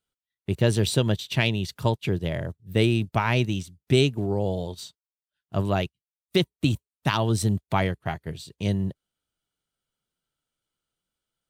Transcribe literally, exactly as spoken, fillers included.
because there's so much Chinese culture there, they buy these big rolls of like fifty thousand firecrackers in